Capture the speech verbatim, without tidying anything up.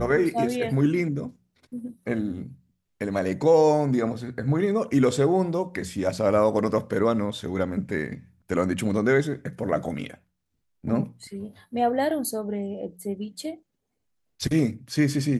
¿no ve? Y es, es muy lindo el, el malecón, digamos, es, es muy lindo. Y lo segundo, que si has hablado con otros peruanos, seguramente te lo han dicho un montón de veces, es por la comida, Mm, ¿no? sí, me hablaron sobre el ceviche. Sí, sí, sí, sí.